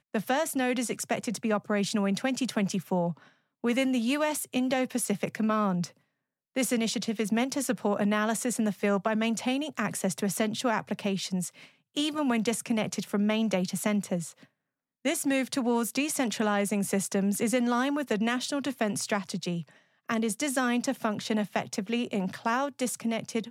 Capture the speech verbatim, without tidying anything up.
The first node is expected to be operational in twenty twenty-four within the U S Indo-Pacific Command. This initiative is meant to support analysis in the field by maintaining access to essential applications, even when disconnected from main data centers. This move towards decentralizing systems is in line with the National Defense Strategy and is designed to function effectively in cloud-disconnected